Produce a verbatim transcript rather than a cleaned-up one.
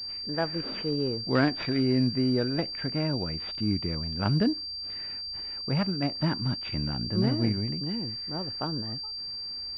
Lovely to see you. We're actually in the Electric Airwaves studio in London. We haven't met that much in London, no, have we, really? No, rather fun, though.